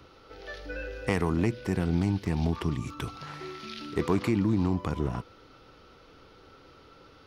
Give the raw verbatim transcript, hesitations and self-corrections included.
Ero letteralmente ammutolito e poiché lui non parlava,